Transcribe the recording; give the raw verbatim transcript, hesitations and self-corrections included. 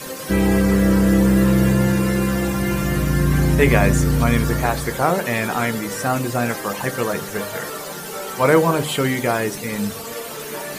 Hey guys, my name is Akash Thakar and I'm the sound designer for Hyperlight Drifter. What I want to show you guys in